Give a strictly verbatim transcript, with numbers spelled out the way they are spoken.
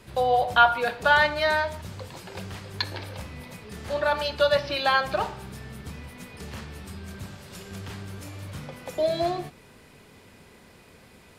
o apio España, un ramito de cilantro, un